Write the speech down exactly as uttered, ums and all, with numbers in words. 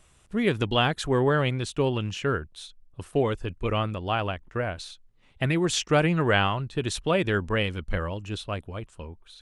Three of the blacks were wearing the stolen shirts, a fourth had put on the lilac dress, and they were strutting around to display their brave apparel just like white folks.